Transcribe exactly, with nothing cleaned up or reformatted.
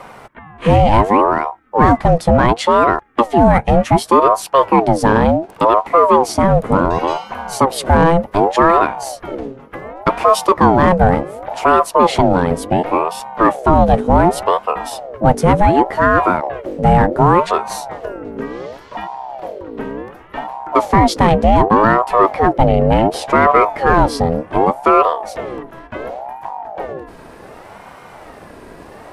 Hey everyone, welcome to my channel. If you are interested in speaker design and improving sound quality, subscribe and join us. Acoustical Labyrinth, transmission line speakers, or folded horn speakers, whatever you call them, they are gorgeous. The first idea belonged to a company named Strawbert Carlson in the thirties.